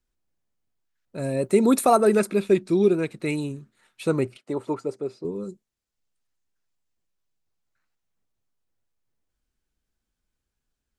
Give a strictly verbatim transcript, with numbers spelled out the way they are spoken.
É, tem muito falado ali nas prefeituras, né? Que tem, justamente, que tem o fluxo das pessoas.